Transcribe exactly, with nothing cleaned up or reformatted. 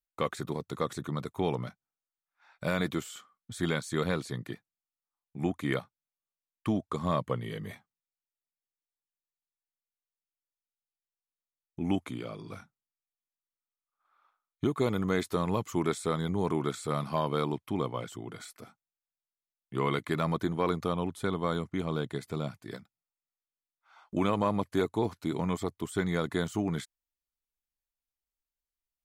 kaksituhattakaksikymmentäkolme. Äänitys Silensio Helsinki. Lukija Tuukka Haapaniemi. Lukijalle. Jokainen meistä on lapsuudessaan ja nuoruudessaan haaveillut tulevaisuudesta. Joillekin ammatin valinta on ollut selvää jo pihaleikeistä lähtien. Unelma-ammattia kohti on osattu sen jälkeen suunnistaa.